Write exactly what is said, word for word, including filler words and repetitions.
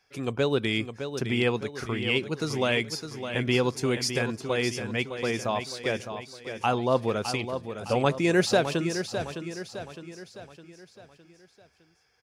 ability to be able to create with his legs and be able to extend plays and make plays off schedule. I love what I've seen. I don't like the interceptions.